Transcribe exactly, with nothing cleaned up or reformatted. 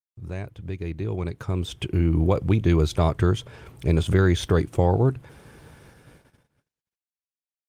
that big a deal when it comes to what we do as doctors, and it's very straightforward.